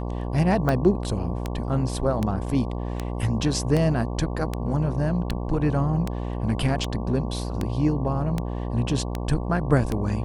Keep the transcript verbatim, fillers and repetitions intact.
I had had my boots off to unswell my feet, and just then I took up one of them to put it on, and I catched a glimpse of the heel bottom, and it just took my breath away.